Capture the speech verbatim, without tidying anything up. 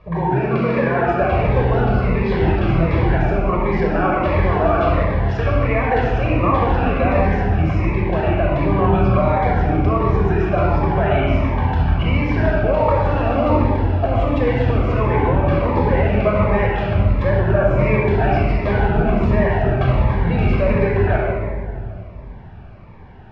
O governo federal está retomando os investimentos na educação profissional e tecnológica. Serão criadas cem novas unidades e cento e quarenta mil novas vagas em todos os estados do país. E isso é bom para todo mundo. Consulte a expansão em gov ponto br barra M E C. Fé do Brasil, a gente está no rumo certo. Ministério da Educação.